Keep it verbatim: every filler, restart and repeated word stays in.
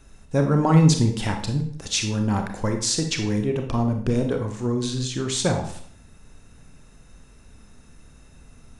That reminds me, Captain, that you are not quite situated upon a bed of roses yourself.